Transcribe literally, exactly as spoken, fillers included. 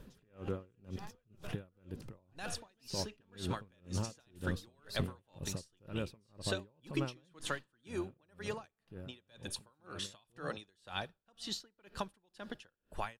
Ja, du har nämnt flera väldigt bra saker nu under den här tiden som, som jag har satt, eller som i alla fall jag tar med mig. Need a bed that's firmer or softer on either side helps you sleep at a comfortable temperature. Quiet